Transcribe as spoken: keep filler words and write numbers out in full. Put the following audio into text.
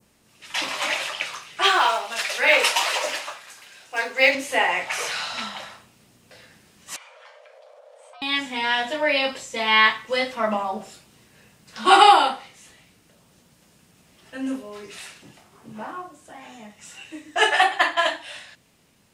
Oh, my ribs. My rib sacks. Sam has a rib sack with her balls. And the voice. Ball sacks.